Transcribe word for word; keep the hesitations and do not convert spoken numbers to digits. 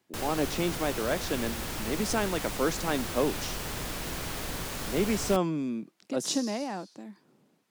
want to change my direction and maybe sign like a first-time coach. Maybe some... Get Chennai out there.